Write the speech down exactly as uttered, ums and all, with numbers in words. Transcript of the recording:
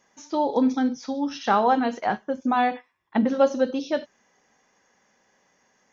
Kannst du unseren Zuschauern als erstes mal ein bisschen was über dich erzählen?